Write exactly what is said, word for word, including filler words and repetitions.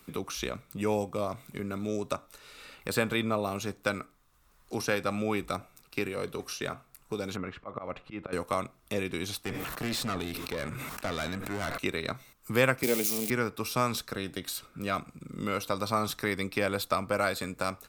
joogaa ynnä muuta. Ja sen rinnalla on sitten useita muita kirjoituksia, kuten esimerkiksi Bhagavad Gita, joka on erityisesti Krishna-liikkeen tällainen pyhä kirja. Vedakirjallisuus on kirjoitettu sanskritiksi, ja myös tältä sanskritin kielestä on peräisin tämä